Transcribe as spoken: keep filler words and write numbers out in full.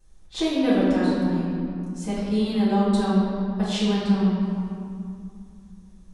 "She never touched me," said he in a low tone, but she went on.